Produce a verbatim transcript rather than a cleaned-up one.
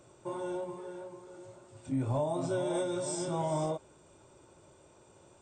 في هذا الساعة